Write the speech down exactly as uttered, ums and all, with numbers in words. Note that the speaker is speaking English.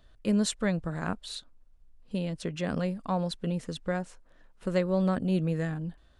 "In the spring, perhaps," he answered gently, almost beneath his breath, "for they will not need me then."